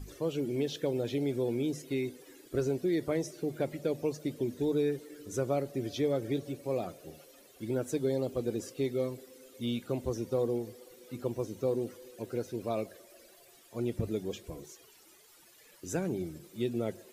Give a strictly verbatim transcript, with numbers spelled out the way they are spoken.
Tworzył i mieszkał na ziemi wołomińskiej, prezentuje Państwu kapitał polskiej kultury zawarty w dziełach wielkich Polaków, Ignacego Jana Paderewskiego i kompozytorów, i kompozytorów okresu walk o niepodległość Polski. Zanim jednak